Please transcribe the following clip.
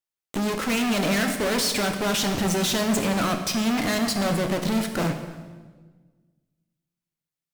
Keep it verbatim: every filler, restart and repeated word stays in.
The Ukrainian Air Force struck Russian positions in Optym and Novopetrivka.